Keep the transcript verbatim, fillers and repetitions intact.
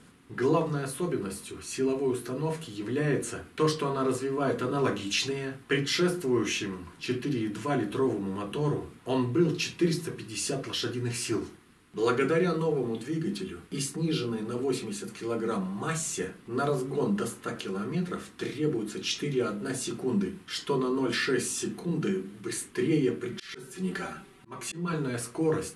Главной особенностью силовой установки является то, что она развивает аналогичные предшествующему четыре и два литровому мотору. Он был четыреста пятьдесят лошадиных сил. Благодаря новому двигателю и сниженной на восемьдесят килограмм массе на разгон до ста километров требуется четыре и одна секунды, что на ноль целых шесть десятых секунды быстрее предшественника. Максимальная скорость